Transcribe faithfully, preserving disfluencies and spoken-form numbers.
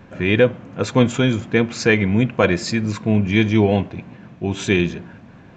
Feira, as condições do tempo seguem muito parecidas com o dia de ontem, ou seja,